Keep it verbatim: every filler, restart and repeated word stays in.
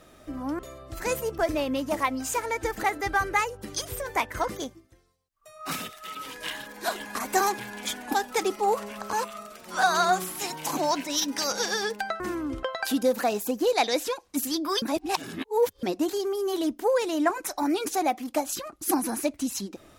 Mmh. Fraise Poney et meilleur ami Charlotte aux fraises de Bandai, ils sont à croquer. Oh, attends, je crois que t'as des poux. Oh, oh c'est trop dégueu. Mmh. Tu devrais essayer la lotion Zigouille. Ouf, mais d'éliminer les poux et les lentes en une seule application sans insecticide.